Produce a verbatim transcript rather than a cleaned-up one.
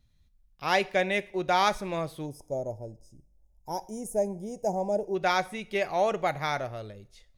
आइ कनेक उदास महसूस कऽ रहल छी आ ई सङ्गीत हमर उदासीकेँ आओर बढ़ा रहल अछि।